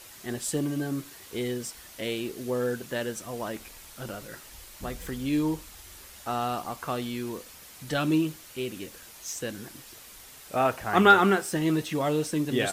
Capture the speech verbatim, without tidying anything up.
and a synonym is a word that is alike another. Like for you, uh, I'll call you dummy, idiot. Synonyms. Uh, kind I'm not. Of. I'm not saying that you are those things. I'm yeah. just